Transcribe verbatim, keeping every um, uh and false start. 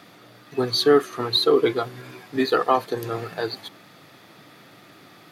When served from a soda gun, these are often known as